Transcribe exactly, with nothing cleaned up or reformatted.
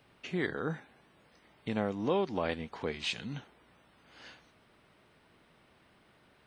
Here, in our load line equation,